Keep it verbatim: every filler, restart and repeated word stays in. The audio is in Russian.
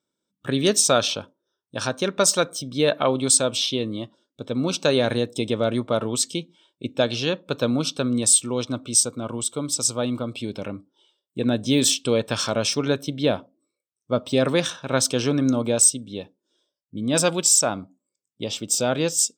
Привет, Саша. Я хотел послать тебе аудиосообщение, потому что я редко говорю по-русски, и также потому что мне сложно писать на русском со своим компьютером. Я надеюсь, что это хорошо для тебя. Во-первых, расскажу немного о себе. Меня зовут Сам. Я швейцарец,